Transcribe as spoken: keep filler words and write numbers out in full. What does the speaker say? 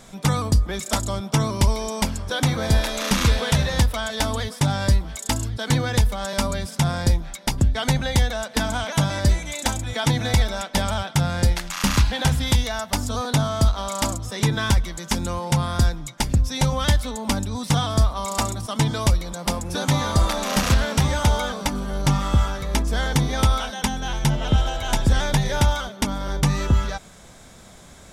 Mister Control, tell me where, where did they find your waistline? Tell me where they find your waistline. Got me blinging up your hotline. Got me blinging up your hotline. And I see you for so long. Say you not give it to no one. See you want to man do song. That's how me know you never move. Tell me on, turn me on, turn me on, turn me on, my baby.